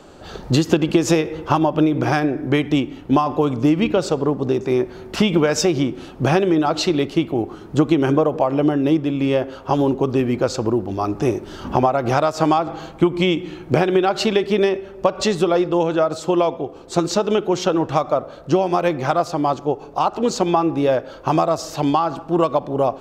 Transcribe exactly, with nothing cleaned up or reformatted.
जिस तरीके से हम अपनी बहन बेटी माँ को एक देवी का स्वरूप देते हैं, ठीक वैसे ही बहन मीनाक्षी लेखी को, जो कि मेंबर ऑफ पार्लियामेंट नई दिल्ली है, हम उनको देवी का स्वरूप मानते हैं। हमारा ग्यारह समाज, क्योंकि बहन मीनाक्षी लेखी ने पच्चीस जुलाई दो हज़ार सोलह को संसद में क्वेश्चन उठाकर जो हमारे ग्यारह समाज को आत्मसम्मान दिया है, हमारा समाज पूरा का पूरा